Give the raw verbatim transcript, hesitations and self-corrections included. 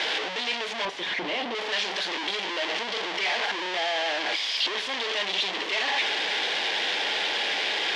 باللي موفمون سيركولير اللي تنجم تخدم بيه الفيديو نتاعك والفوند تاع الفيديو نتاعك.